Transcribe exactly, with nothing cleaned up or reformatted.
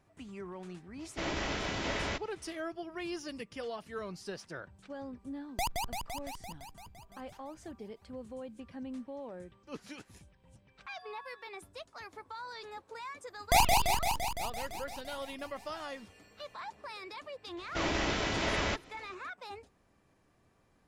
Be your only reason. What a terrible reason to kill off your own sister. Well, no, of course not. I also did it to avoid becoming bored. I've never been a stickler for following a plan to the letter. Oh, there's personality number five. If I planned everything out, what's gonna happen?